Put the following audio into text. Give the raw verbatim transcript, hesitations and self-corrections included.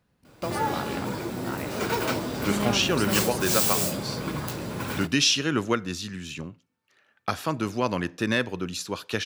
De franchir le miroir des apparences, de déchirer le voile des illusions, afin de voir dans les ténèbres de l'histoire cachée